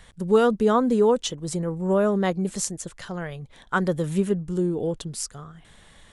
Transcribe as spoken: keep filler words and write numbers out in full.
The world beyond the orchard was in a royal magnificence of colouring under the vivid blue autumn sky.